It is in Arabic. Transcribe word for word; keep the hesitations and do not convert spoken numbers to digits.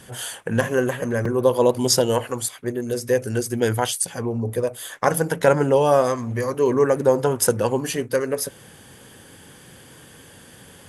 ان احنا اللي احنا بنعمله ده غلط مثلا، لو احنا مصاحبين الناس ديت، الناس دي ما ينفعش تصاحبهم وكده. عارف انت الكلام اللي هو بيقعدوا يقولوا لك ده وانت ما بتصدقهمش، بتعمل نفسك